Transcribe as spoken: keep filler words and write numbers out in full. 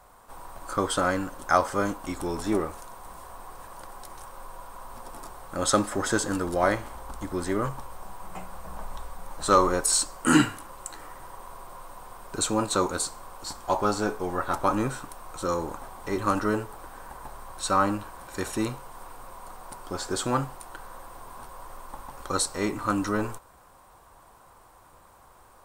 cosine alpha equals zero. Now some forces in the y equals zero. So it's this one, so it's opposite over hypotenuse. So eight hundred sine fifty plus this one plus eight hundred